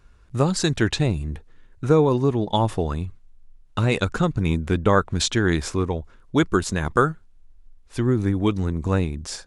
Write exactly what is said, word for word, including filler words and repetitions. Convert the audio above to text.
Thus entertained, though a little awfully, I accompanied the dark, mysterious little whippersnapper through the woodland glades.